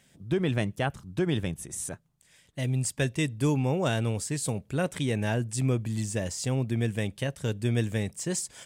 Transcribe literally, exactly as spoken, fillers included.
deux mille vingt-quatre deux mille vingt-six. La municipalité d'Hautmont a annoncé son plan triennal d'immobilisation deux mille vingt-quatre deux mille vingt-six